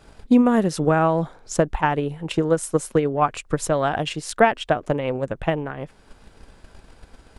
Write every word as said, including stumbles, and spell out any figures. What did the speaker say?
"You might as well," said Patty, and she listlessly watched Priscilla as she scratched out the name with a penknife.